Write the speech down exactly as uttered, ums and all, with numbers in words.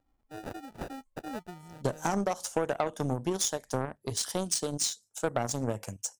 De aandacht voor de automobielsector is geenszins verbazingwekkend.